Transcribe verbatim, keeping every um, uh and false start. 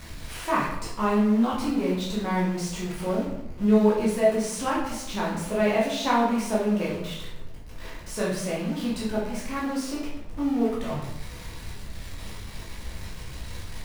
Fact, I am not engaged to marry Miss Trefoil, nor is there the slightest chance that I ever shall be so engaged. So saying, he took up his candlestick and walked off.